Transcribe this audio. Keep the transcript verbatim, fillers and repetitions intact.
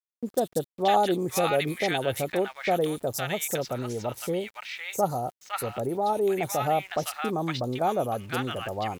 पञ्चचत्वारिंशदधिकनवशतोत्तरैकसहस्रतमे वर्षे सः स्वपरिवारेण सह पश्चिमं बङ्गालराज्यं गतवान्।